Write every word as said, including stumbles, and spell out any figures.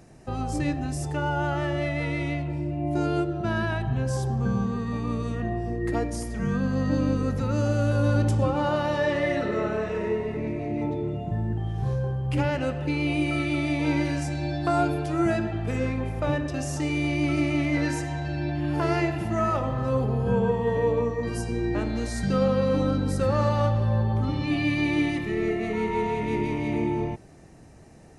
In the sky, the Magnus moon cuts through the twilight. Canopies of dripping fantasies hang from the walls, and the stones are